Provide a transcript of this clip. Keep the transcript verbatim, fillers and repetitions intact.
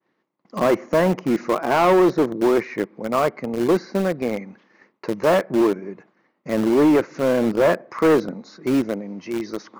I thank you for hours of worship when I can listen again to that word and reaffirm that presence even in Jesus Christ.